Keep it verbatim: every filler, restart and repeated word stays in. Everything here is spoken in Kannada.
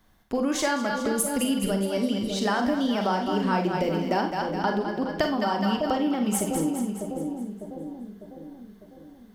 ಪುರುಷ ಮತ್ತು ಸ್ತ್ರೀ ಧ್ವನಿಯಲ್ಲಿ ಶ್ಲಾಘನೀಯವಾಗಿ ಹಾಡಿದ್ದರಿಂದ ಅದು ಉತ್ತಮವಾಗಿ ಪರಿಣಮಿಸಿತು.